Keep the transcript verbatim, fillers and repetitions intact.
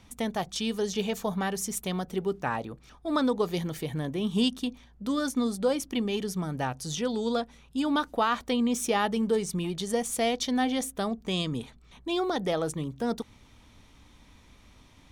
tentativas de reformar o sistema tributário. Uma no governo Fernando Henrique, duas nos dois primeiros mandatos de Lula e uma quarta iniciada em dois mil e dezessete na gestão Temer. Nenhuma delas, no entanto,